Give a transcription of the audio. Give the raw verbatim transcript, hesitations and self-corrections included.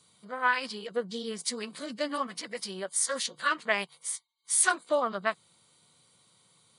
variety of abuse to include the normativity of social complaints, some form of